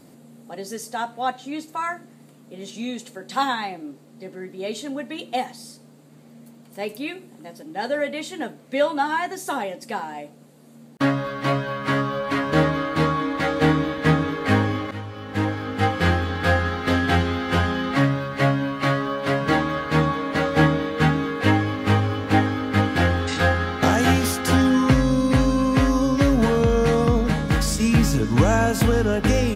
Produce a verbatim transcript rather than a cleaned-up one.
What is this stopwatch used for? It is used for time. The abbreviation would be S. Thank you, and that's another edition of Bill Nye the Science Guy. Rise when I gave